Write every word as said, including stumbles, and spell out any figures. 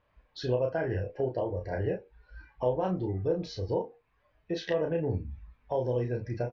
Si la batalla fou tal batalla, el bàndol vencedor és clarament un, el de la identitat.